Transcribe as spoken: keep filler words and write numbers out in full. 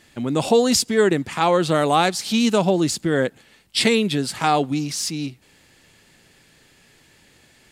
And when the Holy Spirit empowers our lives, he, the Holy Spirit, changes how we see